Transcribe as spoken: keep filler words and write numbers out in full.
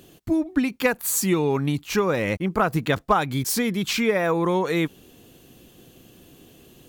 pubblicazioni, cioè in pratica paghi sedici euro e